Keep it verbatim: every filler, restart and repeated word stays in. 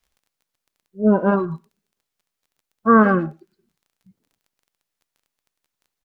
Ừm, ừm. Ừm.